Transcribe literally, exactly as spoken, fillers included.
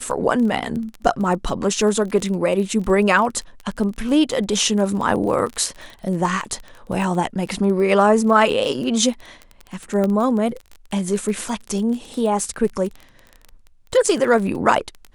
for one man, but my publishers are getting ready to bring out a complete edition of my works, and that, well, that makes me realize my age. After a moment, as if reflecting, he asked quickly, "Does either of you write